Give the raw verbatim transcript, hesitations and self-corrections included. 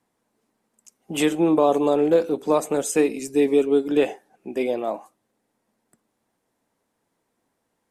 Жердин баарынан эле ыплас нерсе издей бербегиле, — деген ал.